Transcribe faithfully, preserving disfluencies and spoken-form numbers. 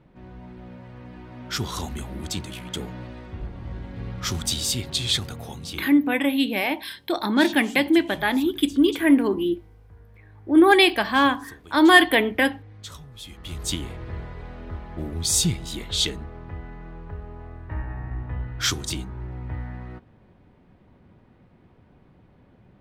说浩渺无尽的宇宙，说极限之上的狂野。ठंड पड़ रही है तो अमरकंटक में पता नहीं कितनी ठंड होगी। उन्होंने कहा अमरकंटक 超越边界，无限延伸。说尽